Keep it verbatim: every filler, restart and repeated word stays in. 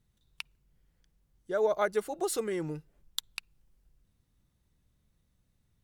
Yɛwɔ Ɔgyefo bosome mu.